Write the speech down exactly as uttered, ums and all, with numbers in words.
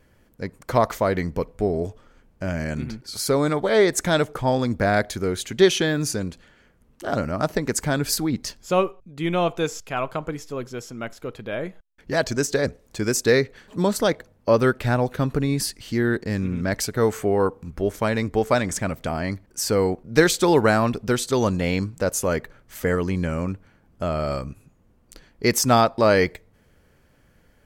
like cockfighting but bull. And mm-hmm. so in a way, it's kind of calling back to those traditions, and I don't know, I think it's kind of sweet. So do you know if this cattle company still exists in Mexico today? Yeah, to this day. To this day. Most like other cattle companies here in mm-hmm. Mexico for bullfighting, bullfighting is kind of dying. So they're still around. There's still a name that's like fairly known. Um, it's not like...